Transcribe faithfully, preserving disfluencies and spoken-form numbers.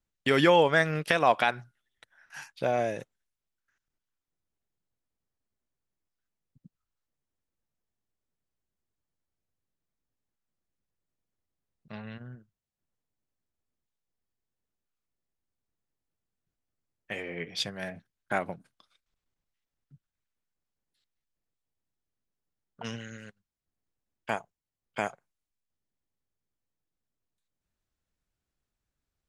โยโย่แม่งแค่หลอกกันใช่อืมเออใช่ไหมครับผมอืมครับครับ